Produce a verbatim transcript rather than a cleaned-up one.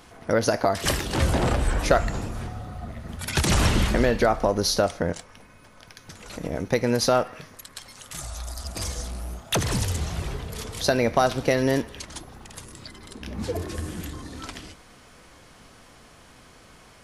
Hey, where's that car? Truck. I'm gonna drop all this stuff for it. Okay, I'm picking this up. Sending a plasma cannon in.